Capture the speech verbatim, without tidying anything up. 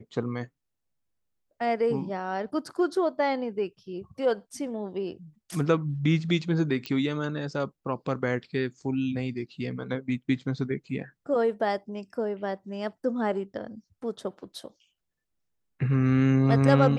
Actual में। अरे हम्म, यार कुछ कुछ होता है, नहीं देखी इतनी अच्छी मूवी। मतलब बीच बीच में से देखी हुई है मैंने, ऐसा प्रॉपर बैठ के फुल नहीं देखी है मैंने, बीच बीच में से देखी है। कोई बात नहीं, कोई बात नहीं, अब तुम्हारी टर्न, पूछो पूछो। मतलब हम्म। अभी